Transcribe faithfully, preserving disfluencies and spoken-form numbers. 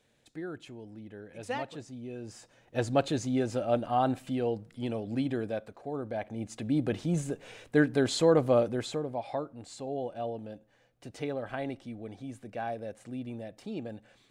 spiritual leader as exactly. much as he is as much as he is an on-field, you know, leader that the quarterback needs to be. But he's there. There's sort of a there's sort of a heart and soul element to Taylor Heinicke when he's the guy that's leading that team. And